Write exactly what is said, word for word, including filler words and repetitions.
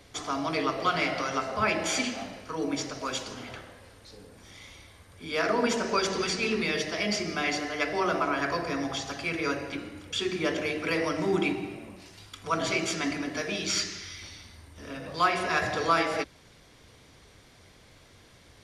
monilla planeetoilla paitsi ruumista poistuneena. Ja ruumista poistumisilmiöistä ensimmäisenä ja kuolemanrajakokemuksesta kirjoitti psykiatri Raymond Moody vuonna seitsemänkymmentäviisi Life After Life.